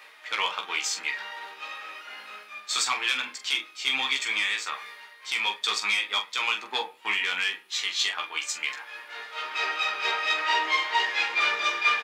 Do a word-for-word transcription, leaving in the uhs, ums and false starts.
표로 하고 있습니다. 수상훈련은 특히 팀워크가 중요해서 팀워크 조성에 역점을 두고 훈련을 실시하고 있습니다.